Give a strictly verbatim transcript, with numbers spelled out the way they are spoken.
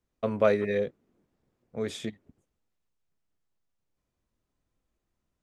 塩梅で美味しい。